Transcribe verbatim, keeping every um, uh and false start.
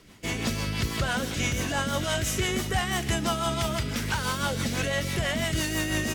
紛らわしてても溢れてる